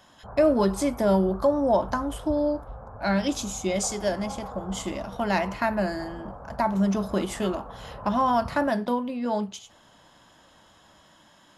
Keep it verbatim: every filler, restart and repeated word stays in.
因为我记得我跟我当初嗯、呃一起学习的那些同学，后来他们大部分就回去了，然后他们都利用